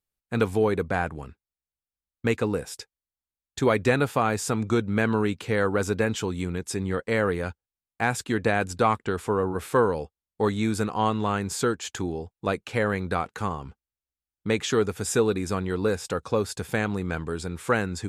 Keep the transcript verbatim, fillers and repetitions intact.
and avoid a bad one. Make a list. To identify some good memory care residential units in your area, ask your dad's doctor for a referral or use an online search tool like caring dot com. Make sure the facilities on your list are close to family members and friends who